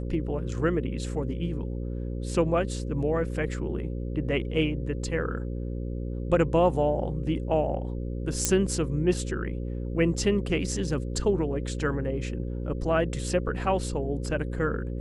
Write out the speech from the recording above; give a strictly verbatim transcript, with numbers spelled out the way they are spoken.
people as remedies for the evil. So much the more effectually did they aid the terror. But above all, the awe, the sense of mystery, when ten cases of total extermination applied to separate households had occurred,